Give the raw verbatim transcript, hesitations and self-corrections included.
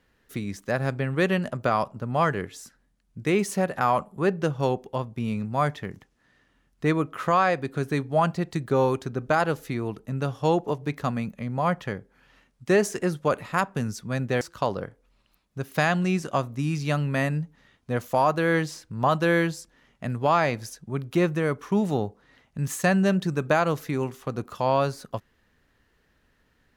that have been written about the martyrs. They set out with the hope of being martyred. They would cry because they wanted to go to the battlefield in the hope of becoming a martyr. This is what happens when there's color. The families of these young men, their fathers, mothers, and wives would give their approval and send them to the battlefield for the cause of